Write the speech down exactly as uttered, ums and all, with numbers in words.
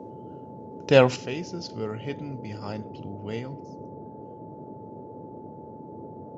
Their faces were hidden behind blue veils.